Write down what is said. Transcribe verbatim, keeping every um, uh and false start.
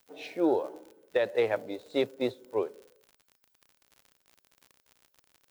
sure that they have received this fruit.